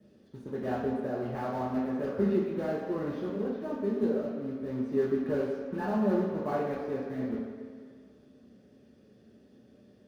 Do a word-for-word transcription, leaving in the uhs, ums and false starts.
specific athletes that we have on. Like I said, appreciate you guys for the show, but let's jump into a few things here, because not only are we providing F C S fans with